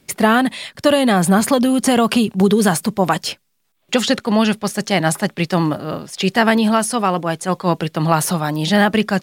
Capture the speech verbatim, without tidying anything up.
strán, ktoré nás nasledujúce roky budú zastupovať. Čo všetko môže v podstate aj nastať pri tom sčítavaní hlasov alebo aj celkovo pri tom hlasovaní. Že napríklad